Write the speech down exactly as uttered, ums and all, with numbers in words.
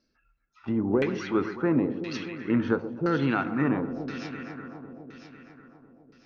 The race was finished in just thirty-nine minutes.